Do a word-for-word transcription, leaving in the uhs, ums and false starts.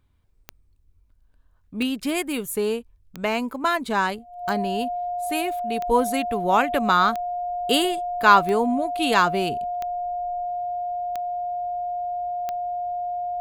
બીજે દિવસે બૅન્કમાં જાય અને સેફ ડિપોઝિટ વૉલ્ટમાં એ કાવ્યો મૂકી આવે.